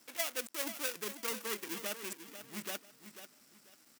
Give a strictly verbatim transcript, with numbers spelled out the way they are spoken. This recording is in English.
God, that's so great. That's so great that we got this. We got. We got.